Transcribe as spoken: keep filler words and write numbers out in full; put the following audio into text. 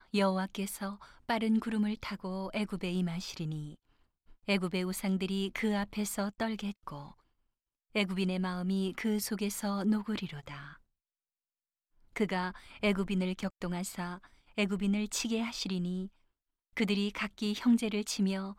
여호와께서 빠른 구름을 타고 애굽에 임하시리니 애굽의 우상들이 그 앞에서 떨겠고 애굽인의 마음이 그 속에서 녹으리로다. 그가 애굽인을 격동하사 애굽인을 치게 하시리니 그들이 각기 형제를 치며